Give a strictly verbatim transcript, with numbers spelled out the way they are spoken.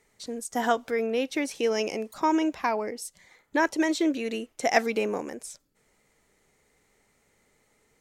to help bring nature's healing and calming powers, not to mention beauty, to everyday moments.